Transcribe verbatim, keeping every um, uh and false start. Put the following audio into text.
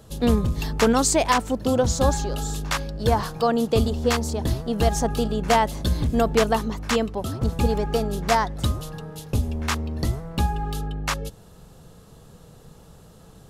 Mm, conoce a futuros socios, ya, yeah, con inteligencia y versatilidad. No pierdas más tiempo, inscríbete en I D A T.